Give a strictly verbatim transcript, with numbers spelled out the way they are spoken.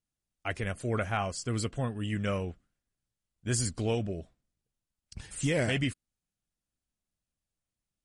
I can afford a house. There was a point where, you know, this is global. Yeah. Maybe